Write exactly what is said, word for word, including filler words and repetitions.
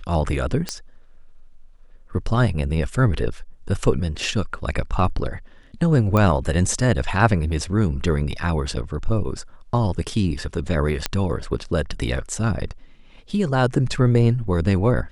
All the others? Replying in the affirmative, the footman shook like a poplar, knowing well that instead of having in his room during the hours of repose all the keys of the various doors which led to the outside, he allowed them to remain where they were.